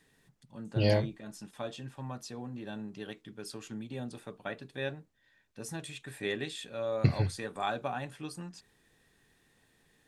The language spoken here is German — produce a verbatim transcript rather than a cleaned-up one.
Und dann Ja. die ganzen Falschinformationen, die dann direkt über Social Media und so verbreitet werden. Das ist natürlich gefährlich, äh, auch sehr wahlbeeinflussend.